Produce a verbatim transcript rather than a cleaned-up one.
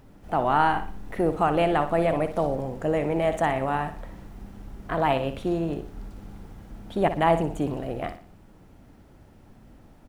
แต่ว่าคือพอเล่นแล้วก็ยังไม่ตรงก็เลยไม่แน่ใจว่าอะไรที่ที่อยากได้จริงๆอะไรเงี้ย